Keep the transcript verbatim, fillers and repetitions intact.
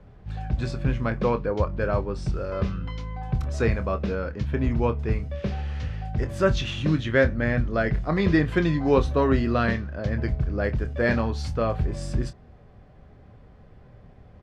Just to finish my thought that what that I was um, saying about the Infinity War thing, it's such a huge event, man. Like, I mean, the Infinity War storyline uh, and the like the Thanos stuff is is